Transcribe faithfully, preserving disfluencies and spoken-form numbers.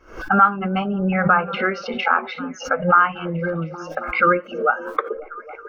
among the many nearby tourist attractions are the Mayan ruins of Quirigua.